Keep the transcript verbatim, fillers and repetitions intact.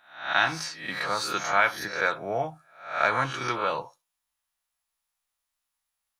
And, because the tribe declared war, I went to the well.